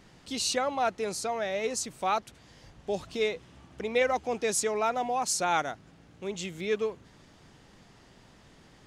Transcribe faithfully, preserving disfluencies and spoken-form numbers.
O que chama a atenção é esse fato, porque primeiro aconteceu lá na Moaçara, um indivíduo